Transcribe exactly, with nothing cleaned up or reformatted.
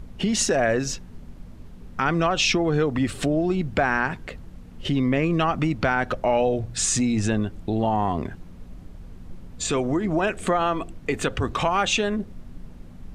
He says, I'm not sure he'll be fully back. He may not be back all season long. So we went from it's a precaution